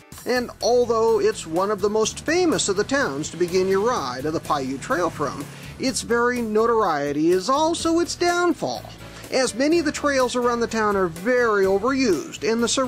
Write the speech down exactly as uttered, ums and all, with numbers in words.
And although it's one of the most famous of the towns to begin your ride of the Paiute Trail from, its very notoriety is also its downfall, as many of the trails around the town are very overused and the